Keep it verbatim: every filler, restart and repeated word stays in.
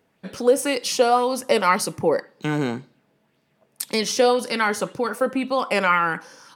Implicit shows in our support. Mm-hmm. It shows in our support for people and our